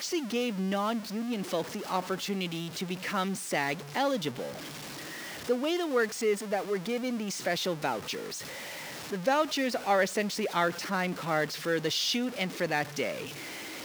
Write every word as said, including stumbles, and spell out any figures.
actually gave non-union folk the opportunity to become SAG eligible. The way that works is that we're given these special vouchers. The vouchers are essentially our time cards for the shoot and for that day.